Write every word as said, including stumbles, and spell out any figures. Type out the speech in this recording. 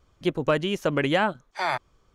कि फूफा जी सब बढ़िया। हाँ।